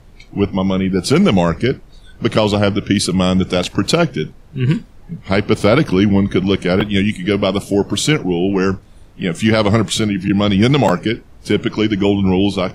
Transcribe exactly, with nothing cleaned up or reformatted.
with my money that's in the market because I have the peace of mind that that's protected. Mm-hmm. Hypothetically, one could look at it, you know, you could go by the four percent rule where, you know, if you have one hundred percent of your money in the market, typically the golden rule is I